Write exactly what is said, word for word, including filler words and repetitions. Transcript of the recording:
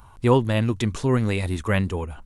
The old man looked imploringly at his granddaughter.